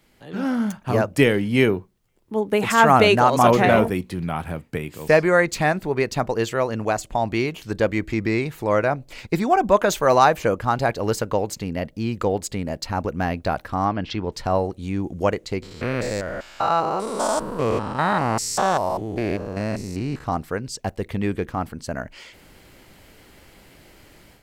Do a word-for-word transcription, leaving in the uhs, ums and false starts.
How yep. dare you? Well, they it's have Toronto, bagels. Not okay. No, they do not have bagels. February tenth, we'll be at Temple Israel in West Palm Beach, the W P B, Florida. If you want to book us for a live show, contact Alyssa Goldstein at e goldstein at tablet mag dot com, and she will tell you what it takes. Conference at the Kanuga Conference Center.